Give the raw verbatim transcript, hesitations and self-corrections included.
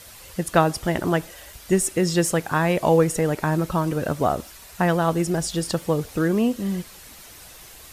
It's God's plan. I'm like, this is just like, I always say, like, I'm a conduit of love. I allow these messages to flow through me. Mm.